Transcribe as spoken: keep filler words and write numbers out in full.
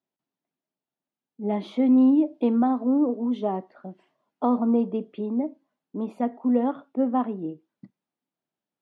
La chenille est marron rougeâtre, ornée d'épines, mais sa couleur peut varier.